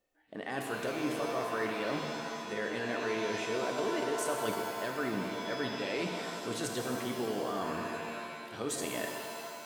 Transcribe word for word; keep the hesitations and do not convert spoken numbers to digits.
an ad for W Fuck Off Radio, their internet radio show. I believe they did stuff like every every day. It was just different people um, hosting it.